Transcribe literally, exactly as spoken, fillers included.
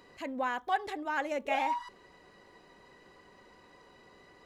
ธันวาต้นธันวาเลยอะแก